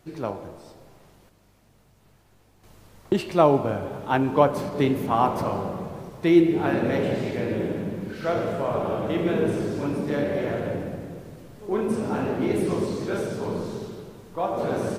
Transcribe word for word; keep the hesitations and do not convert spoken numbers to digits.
des Glaubens. Ich glaube an Gott, den Vater, den Allmächtigen, Schöpfer Himmels und der Erde, und an Jesus Christus, Gottes